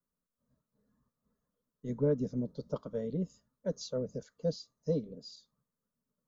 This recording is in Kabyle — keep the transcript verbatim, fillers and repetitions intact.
Yegra-d i tmeṭṭut taqbaylit ad tesɛu tafekka-s d ayla-s.